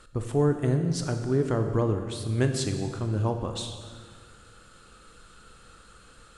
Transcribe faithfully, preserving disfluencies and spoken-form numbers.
Before it ends, I believe our brothers, the Mincy, will come to help us.